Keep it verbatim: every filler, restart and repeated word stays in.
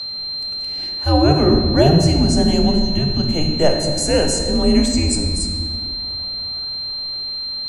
However, Ramsey was unable to duplicate that success in later seasons.